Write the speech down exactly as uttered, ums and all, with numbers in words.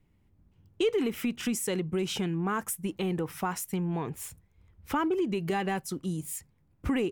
Eid al-Fitr celebration marks the end of fasting month. Family dey gather to eat, pray